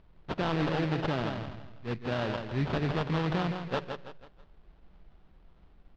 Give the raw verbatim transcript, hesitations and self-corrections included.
Down in overtime. Get guys. Three seconds left in overtime? Yep.